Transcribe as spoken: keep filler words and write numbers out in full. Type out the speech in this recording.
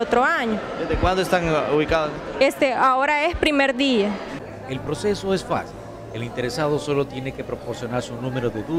Otro año. ¿Desde cuándo están ubicados? Este, ahora es primer día. El proceso es fácil. El interesado solo tiene que proporcionar su número de dudas.